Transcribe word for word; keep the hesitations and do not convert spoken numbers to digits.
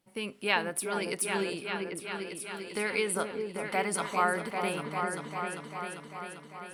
I think, yeah, that's really, it's really, yeah, it's really, it's really, there is a, that is a hard thing.